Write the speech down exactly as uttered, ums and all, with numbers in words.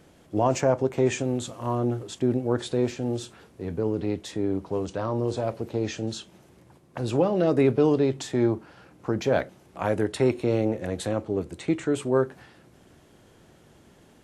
launch applications on student workstations, the ability to close down those applications, as well now the ability to project, either taking an example of the teacher's work,